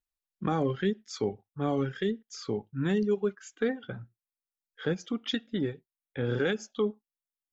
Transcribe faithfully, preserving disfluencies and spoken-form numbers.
Maŭrico, Maŭrico, ne iru eksteren. Restu ĉi tie, restu!